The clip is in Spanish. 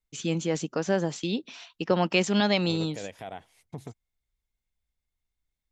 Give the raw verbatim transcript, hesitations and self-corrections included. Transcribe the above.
ciencias y cosas así, y como que es uno de No creo que mis, dejara.